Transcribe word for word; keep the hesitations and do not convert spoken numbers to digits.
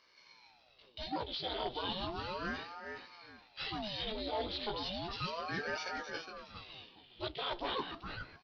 Do you understand how well when the enemy always comes in? Look out!